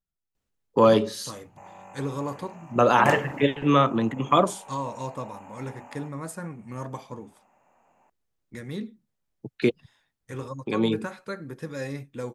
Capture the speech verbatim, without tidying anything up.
كويس. طيب، الغلطات. ببقى عارف الكلمة من كام حرف؟ اه اه طبعا، بقول لك الكلمة مثلا من اربع حروف. جميل. اوكي. الغلطات جميل. بتاعتك بتبقى ايه لو